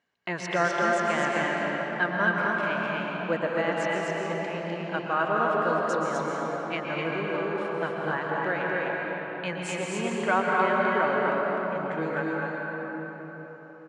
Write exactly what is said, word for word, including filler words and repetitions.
As darkness gathered, a monk came with a basket containing a bottle of goat's milk and a little loaf of black bread. And Simeon dropped down the road and drew her.